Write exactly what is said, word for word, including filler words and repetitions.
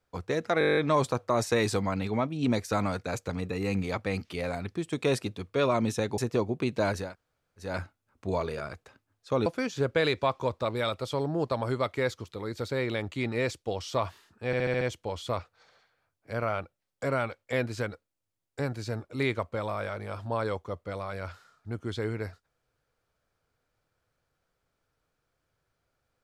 ei tarvitse nousta taas seisomaan, niin kuin mä viimeksi sanoin tästä, miten jengi ja penkki elää, niin pystyy keskittyä pelaamiseen, kun sitten joku pitää siellä, siellä puolia, että se oli. Fyysisen peli pakko ottaa vielä, tässä on ollut muutama hyvä keskustelu, itse asiassa eilenkin Espoossa, Espoossa erään, erään entisen, entisen liigapelaajan ja maajoukkuepelaajan, nykyisen yhden